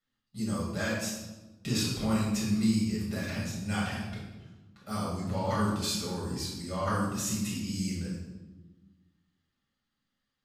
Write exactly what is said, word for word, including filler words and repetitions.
You know, that's disappointing to me if that has not happened. Uh, we've all heard the stories. We all heard the C T E and the